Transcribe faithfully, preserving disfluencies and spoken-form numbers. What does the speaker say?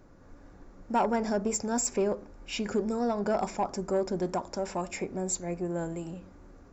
But when her business failed, she could no longer afford to go to the doctor for treatments regularly.